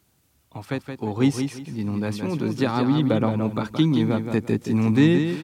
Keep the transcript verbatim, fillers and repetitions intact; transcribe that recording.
en fait, au risque d'inondation, de se dire « Ah oui, bah alors mon parking il va peut-être être inondé,